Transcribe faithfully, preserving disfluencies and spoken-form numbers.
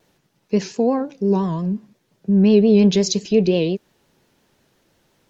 Before long, maybe in just a few days,